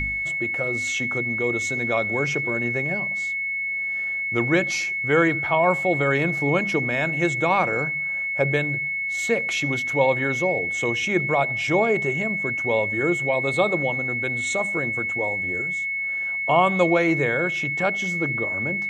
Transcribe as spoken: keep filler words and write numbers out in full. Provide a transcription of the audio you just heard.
because she couldn't go to synagogue worship or anything else. The rich, very powerful, very influential man, his daughter had been sick. She was twelve years old. So she had brought joy to him for twelve years, while this other woman had been suffering for twelve years. On the way there, she touches the garment,